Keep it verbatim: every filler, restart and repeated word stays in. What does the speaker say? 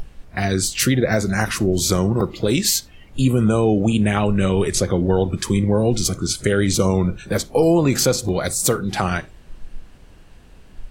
as treated as an actual zone or place, even though we now know it's like a world between worlds. It's like this fairy zone that's only accessible at certain time.